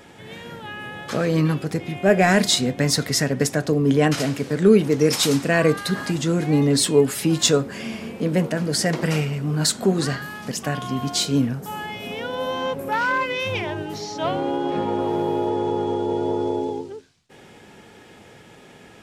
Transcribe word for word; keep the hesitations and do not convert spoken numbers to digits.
Poi non poté più pagarci e penso che sarebbe stato umiliante anche per lui vederci entrare tutti i giorni nel suo ufficio inventando sempre una scusa per stargli vicino.